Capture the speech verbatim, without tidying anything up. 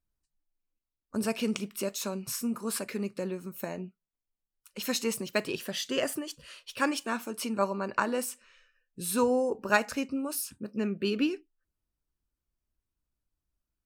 Unser Kind liebt's jetzt schon. Das ist ein großer König der Löwen-Fan. Ich verstehe es nicht, Betty, ich verstehe es nicht. Ich kann nicht nachvollziehen, warum man alles so breit treten muss mit einem Baby.